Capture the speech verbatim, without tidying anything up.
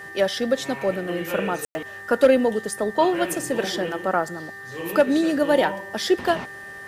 и ошибочно поданная информация, которые могут истолковываться совершенно по-разному. В Кабмине говорят, ошибка